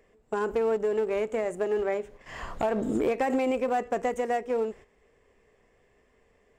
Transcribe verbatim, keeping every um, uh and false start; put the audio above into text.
वहाँ पे वो दोनों गए थे, हस्बैंड और वाइफ, और एक आध महीने के बाद पता चला कि उन